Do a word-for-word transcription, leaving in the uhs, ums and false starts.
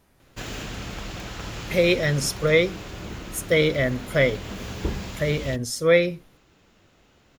Pay and spray, stay and pray, play and sway.